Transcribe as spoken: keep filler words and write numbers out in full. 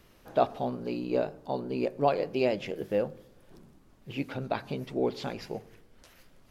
Up on the uh, on the right at the edge at the Ville, as you come back in towards Southwell.